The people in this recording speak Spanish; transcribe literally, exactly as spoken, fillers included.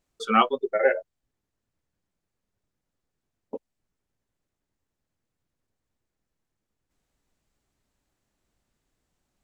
relacionado con tu carrera.